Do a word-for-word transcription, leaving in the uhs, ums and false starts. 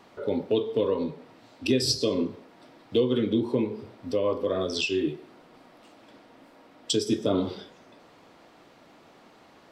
Potporom, gestom, dobrim duhom da ova dvorana zaživi. Čestitam